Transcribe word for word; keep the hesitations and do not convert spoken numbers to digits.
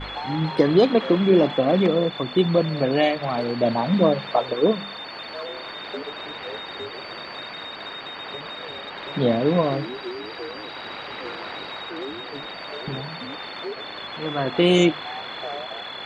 Ừm, cảm giác nó cũng như là cỡ như ở Hồ Chí Minh mà ra ngoài Đà Nẵng thôi, bằng nửa. Dạ, đúng rồi. Ừm. Nhưng mà cái